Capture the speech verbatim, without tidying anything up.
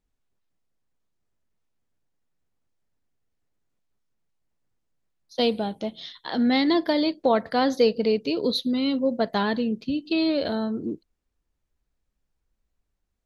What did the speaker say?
सही बात है। अ, मैं ना कल एक पॉडकास्ट देख रही थी, उसमें वो बता रही थी कि